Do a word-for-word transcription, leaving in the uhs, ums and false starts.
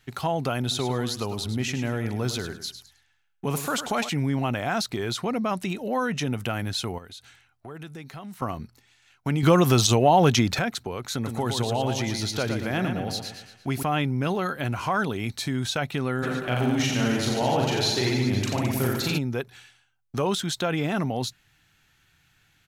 We call dinosaurs those missionary lizards. Well, the first question we want to ask is, what about the origin of dinosaurs? Where did they come from? When you go to the zoology textbooks, and of course zoology is the study of animals, we find Miller and Harley, two secular evolutionary zoologists, stating in twenty thirteen that those who study animals